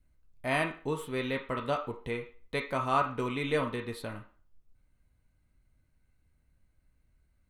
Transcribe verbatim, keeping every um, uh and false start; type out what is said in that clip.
ਐਨ ਉਸ ਵੇਲੇ ਪੜਦਾ ਉੱਠੇ ਤੇ ਕਹਾਰ ਡੋਲੀ ਲਿਆਉਂਦੇ ਦਿਸਣ.